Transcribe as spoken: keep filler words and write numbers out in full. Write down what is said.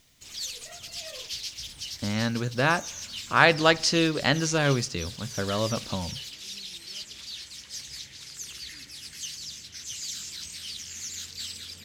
And with that, I'd like to end as I always do, with a relevant poem.